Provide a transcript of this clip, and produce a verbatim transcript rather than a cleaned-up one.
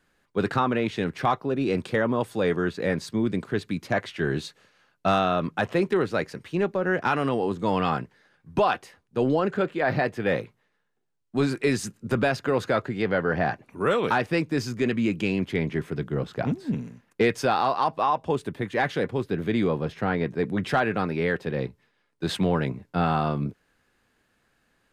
with a combination of chocolatey and caramel flavors and smooth and crispy textures. Um, I think there was like some peanut butter. I don't know what was going on. But the one cookie I had today was is the best Girl Scout cookie I've ever had. Really? I think this is going to be a game changer for the Girl Scouts. Mm. It's uh, I'll, I'll I'll post a picture. Actually, I posted a video of us trying it. We tried it on the air today, this morning. Um,